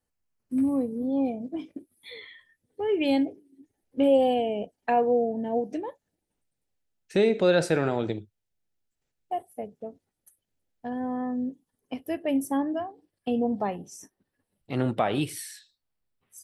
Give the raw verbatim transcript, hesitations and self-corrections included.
Muy bien, muy bien. Eh, hago una última. Sí, podría ser una última. Perfecto. Am, estoy pensando en un país. En un país.